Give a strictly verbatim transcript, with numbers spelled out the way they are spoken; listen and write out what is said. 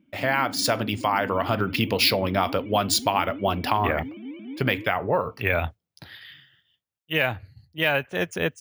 have seventy-five or one hundred people showing up at one spot at one time yeah. to make that work. Yeah. Yeah. Yeah. It's, it's, it's,